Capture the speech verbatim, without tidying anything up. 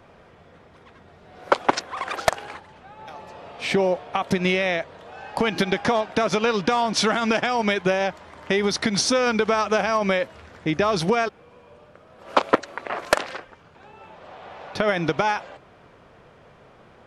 Shaw up in the air. Quinton de Kock does a little dance around the helmet there. He was concerned about the helmet. He does well. To end the bat.